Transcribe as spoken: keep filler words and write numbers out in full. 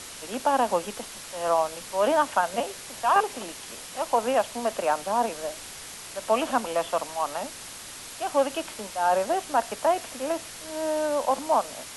επειδή η παραγωγή τεστοστερόνη μπορεί να φανεί και σε άλλες ηλικίες. Έχω δει, ας πούμε, τριαντάριδες με πολύ χαμηλές ορμόνες και έχω δει και εξηντάριδες με αρκετά υψηλές ε, ορμόνες.